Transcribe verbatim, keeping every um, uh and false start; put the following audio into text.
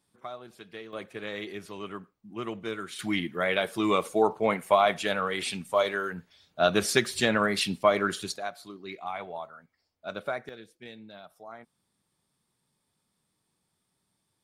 Pilots, a day like today is a little little bittersweet, right? I flew a four point five generation fighter, and uh, the sixth generation fighter is just absolutely eye-watering. Uh, the fact that it's been uh, flying